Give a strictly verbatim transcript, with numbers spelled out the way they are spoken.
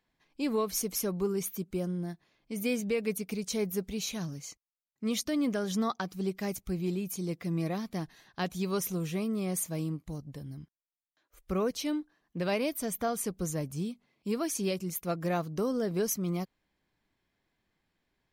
И вовсе все было степенно. Здесь бегать и кричать запрещалось. Ничто не должно отвлекать повелителя Камерата от его служения своим подданным. Впрочем, дворец остался позади, его сиятельство граф Долла вез меня